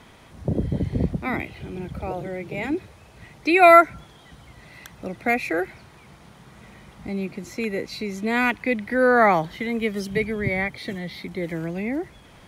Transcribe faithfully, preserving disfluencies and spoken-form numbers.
All right, I'm gonna call her again. Dior! A little pressure. And you can see that she's not good girl. She didn't give as big a reaction as she did earlier.